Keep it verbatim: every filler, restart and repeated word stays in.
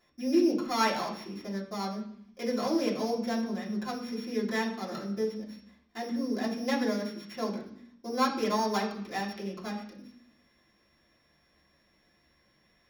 You needn't cry, Elsie, said her father. It is only an old gentleman who comes to see your grandfather on business, and who, as he never notices children, will not be at all likely to ask any questions.